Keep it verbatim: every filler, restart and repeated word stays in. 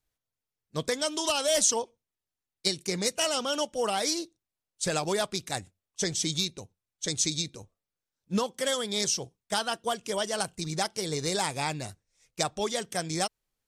No tengan duda de eso. El que meta la mano por ahí, se la voy a picar. Sencillito, sencillito. No creo en eso. Cada cual que vaya a la actividad que le dé la gana, que apoye al candidato.